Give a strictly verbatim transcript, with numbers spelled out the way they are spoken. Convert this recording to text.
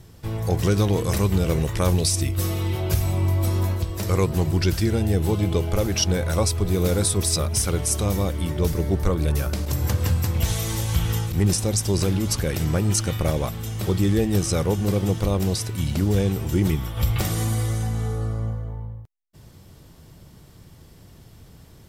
Ogledalo rodne ravnopravnosti. Rodno budžetiranje vodi do pravične raspodjele resursa, sredstava i dobrog upravljanja. Ministarstvo za ljudska i manjinska prava, Odjeljenje za rodnu ravnopravnost i U N Women.